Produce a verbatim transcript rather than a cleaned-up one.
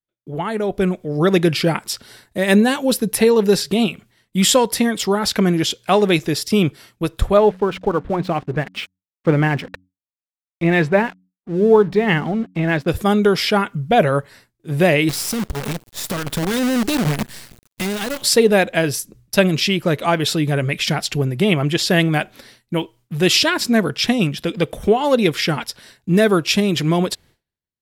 wide open, really good shots. And that was the tale of this game. You saw Terrence Ross come in and just elevate this team with twelve first quarter points off the bench for the Magic. And as that wore down, and as the Thunder shot better, they simply started to win and did win. And I don't say that as tongue-in-cheek, like obviously you got to make shots to win the game. I'm just saying that, you know, the shots never changed. The, the quality of shots never changed in moments.